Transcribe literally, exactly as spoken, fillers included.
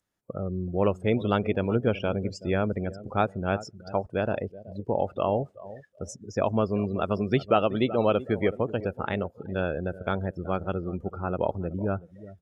ähm, Wall of Fame, so lange geht am Olympiastadion, gibt's die ja mit den ganzen Pokalfinals, taucht Werder echt super oft auf. Das ist ja auch mal so ein, so ein einfach so ein sichtbarer Beleg nochmal dafür, wie erfolgreich der Verein auch in der, in der Vergangenheit so war, gerade so im Pokal, aber auch in der Liga.